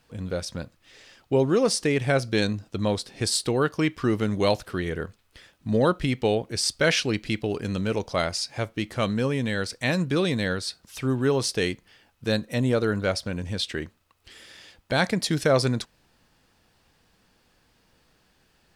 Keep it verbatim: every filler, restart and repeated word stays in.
investment? Well, real estate has been the most historically proven wealth creator. More people, especially people in the middle class, have become millionaires and billionaires through real estate than any other investment in history. Back in two thousand twenty,